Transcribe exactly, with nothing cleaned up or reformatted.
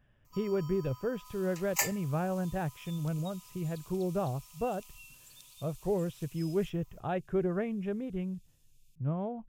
He would be the first to regret any violent action when once he had cooled off, but, of course, if you wish it, I could arrange a meeting. No?